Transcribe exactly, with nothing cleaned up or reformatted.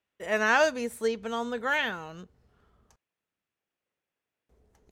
And I would be sleeping on the ground.